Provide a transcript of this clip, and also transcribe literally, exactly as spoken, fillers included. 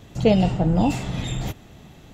என்ன பண்ணோம்,